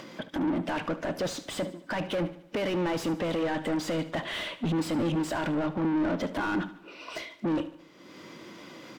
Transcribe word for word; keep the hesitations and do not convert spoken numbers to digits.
tarkoittaa, että jos se kaikkein perimmäisin periaate on se, että ihmisen ihmisarvoa kunnioitetaan, niin